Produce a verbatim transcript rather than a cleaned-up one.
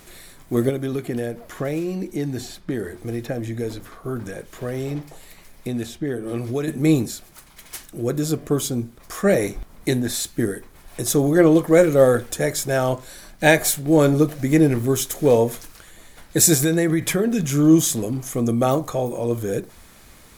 We're going to be looking at praying in the Spirit. Many times you guys have heard that, praying in the Spirit, and what it means. What does a person pray in the Spirit? And so we're going to look right at our text now, Acts one, look beginning in verse twelve. It says, "Then they returned to Jerusalem from the mount called Olivet,